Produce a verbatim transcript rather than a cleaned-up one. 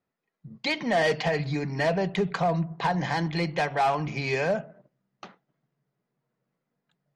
Didn't I tell you never to come panhandling around here?